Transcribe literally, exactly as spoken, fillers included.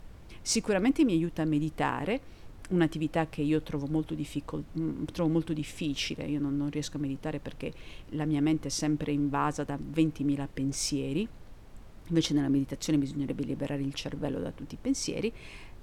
Sicuramente mi aiuta a meditare, un'attività che io trovo molto, difficol- trovo molto difficile. Io non, non riesco a meditare perché la mia mente è sempre invasa da ventimila pensieri, invece nella meditazione bisognerebbe liberare il cervello da tutti i pensieri.